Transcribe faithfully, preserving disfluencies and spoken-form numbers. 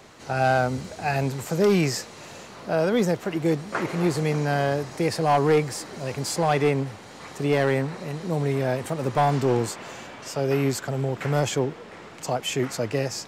Um, and for these, uh, the reason they're pretty good, you can use them in uh, D S L R rigs. They can slide in to the area in, in, normally uh, in front of the barn doors. So they use kind of more commercial type shoots, I guess.